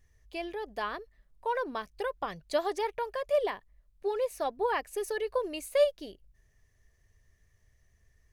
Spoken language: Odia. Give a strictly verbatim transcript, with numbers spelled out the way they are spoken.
ସାଇକେଲ୍‌ର ଦାମ୍ କ'ଣ ମାତ୍ର ପାଞ୍ଚ ହଜାର ଟଙ୍କା ଥିଲା, ପୁଣି ସବୁ ଆକ୍ସେସୋରିକୁ ମିଶେଇକି!